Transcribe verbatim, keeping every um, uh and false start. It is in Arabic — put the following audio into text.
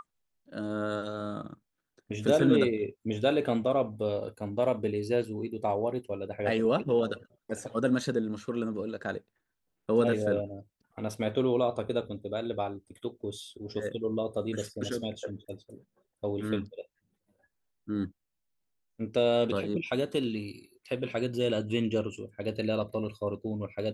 آه مش في ده الفيلم ده. اللي مش ده اللي كان ضرب كان ضرب بالازاز وايده اتعورت، ولا ده حاجه ايوه تانية؟ هو ده، بس هو ده المشهد المشهور اللي انا بقول لك عليه، هو ده ايوه، الفيلم. انا انا سمعت له لقطه كده، كنت بقلب على التيك توك وس- وشفت له اللقطه دي، بس ما مش سمعتش المسلسل او الفيلم امم ده. امم انت بتحب طيب. الحاجات اللي بتحب الحاجات زي الادفنجرز والحاجات اللي هي الابطال الخارقون والحاجات